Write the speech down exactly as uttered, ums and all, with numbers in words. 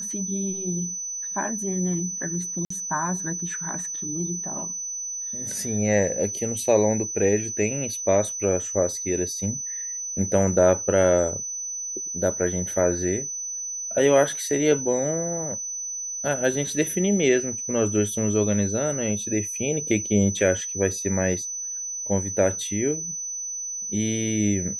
conseguir fazer, né? Pra ver se tem espaço, vai ter churrasqueira e tal. Sim, é, aqui no salão do prédio tem espaço para churrasqueira, sim, então dá para dá pra gente fazer. Aí eu acho que seria bom a, a gente definir mesmo, tipo, nós dois estamos organizando, a gente define o que, que a gente acha que vai ser mais convidativo.